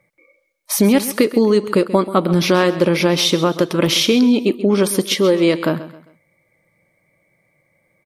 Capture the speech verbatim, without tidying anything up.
С мерзкой улыбкой он обнажает дрожащего от отвращения и ужаса человека.